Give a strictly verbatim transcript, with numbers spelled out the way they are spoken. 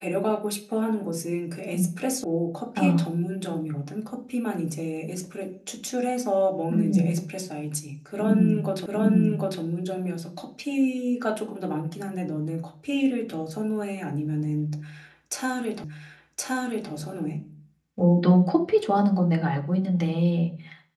데려가고 싶어 하는 곳은 그 에스프레소 커피 어. 전문점이거든. 커피만 이제 에스프레 추출해서 먹는 이제 음. 에스프레소 알지? 그런 음. 거 그런 거 전문점이어서 커피가 조금 더 많긴 한데 너는 커피를 더 선호해? 아니면은 차를 더 차를 더 선호해? 어, 너 커피 좋아하는 건 내가 알고 있는데,